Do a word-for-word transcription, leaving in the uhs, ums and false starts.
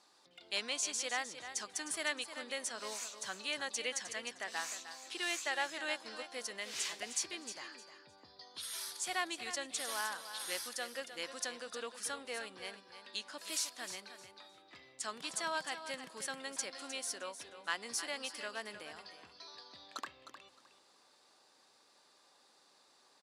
엠에시씨란 적층 세라믹 콘덴서로 전기 에너지를 저장했다가 필요에 따라 회로에 공급해주는 작은 칩입니다. 세라믹 유전체와 외부 전극, 내부 전극으로 구성되어 있는 이 커피시터는 전기차와 같은 고성능 제품일수록 많은 수량이 들어가는데요.